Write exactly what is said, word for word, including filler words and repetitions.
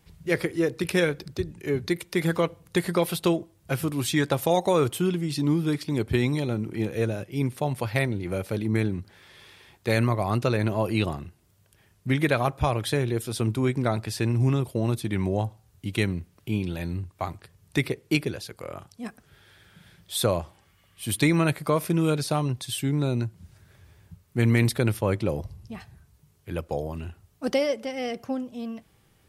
Jeg kan, ja, det kan det, det, det kan godt det kan godt forstå, at du siger, at der foregår jo tydeligvis en udveksling af penge eller en, eller en form for handel i hvert fald imellem Danmark og andre lande og Iran. Hvilket er ret paradoksalt, eftersom du ikke engang kan sende hundrede kroner til din mor igennem en eller anden bank. Det kan ikke lade sig gøre. Ja. Så systemerne kan godt finde ud af det sammen til synlædende, men menneskerne får ikke lov. Ja. Eller borgerne. Og det, det er kun en